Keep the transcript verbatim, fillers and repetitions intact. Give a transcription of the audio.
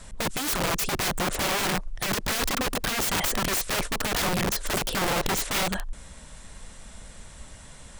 In these words he bade them farewell, and departed with the princess and his faithful companions for the kingdom of his father.